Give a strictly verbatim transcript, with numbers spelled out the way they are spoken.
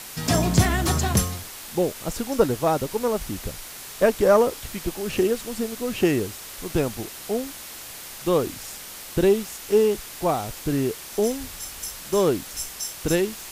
Bom, a segunda levada, como ela fica? É aquela que fica colcheias com semicolcheias. No tempo um, dois, três e quatro. um, dois, três